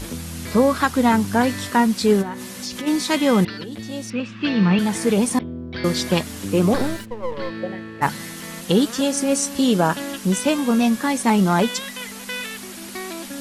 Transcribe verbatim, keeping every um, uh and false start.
東博覧会期間中は試験車両の エイチエスエスティーゼロさん としてデモ運行を行った。エイチエスエスティー はにせんごねん開催の愛知